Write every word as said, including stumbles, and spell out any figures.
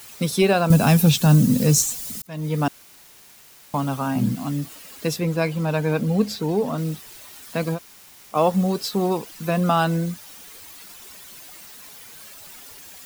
nicht jeder damit einverstanden ist, wenn jemand vorne rein. Und deswegen sage ich immer, da gehört Mut zu. Und da gehört auch Mut zu, wenn man